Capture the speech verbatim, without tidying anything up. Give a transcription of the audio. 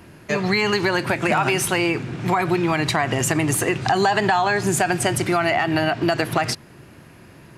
Really, really quickly, obviously, why wouldn't you want to try this? I mean, it's eleven dollars and seven cents if you want to add another flex.